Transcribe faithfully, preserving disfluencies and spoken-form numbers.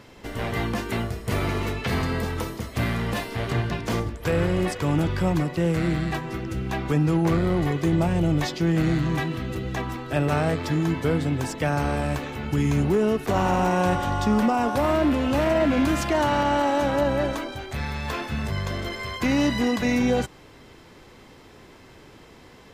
There's gonna come a day when the world will be mine on a string, and like two birds in the sky, we will fly to my wonderland in the sky. It will be a